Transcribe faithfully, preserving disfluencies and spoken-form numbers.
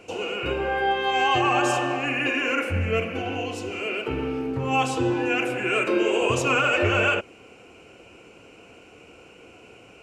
Was mir für Lose